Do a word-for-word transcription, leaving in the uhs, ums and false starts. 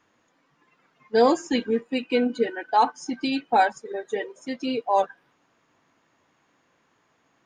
No significant genotoxicity, carcinogenicity, or